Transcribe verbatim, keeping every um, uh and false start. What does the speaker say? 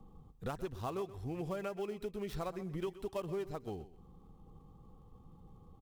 রাতে ভালো ঘুম হয় না বলেই তো তুমি সারাদিন বিরক্তকর হয়ে থাকো।